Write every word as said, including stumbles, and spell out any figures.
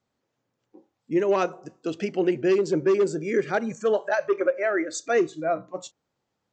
You know why those people need billions and billions of years? How do you fill up that big of an area of space without a bunch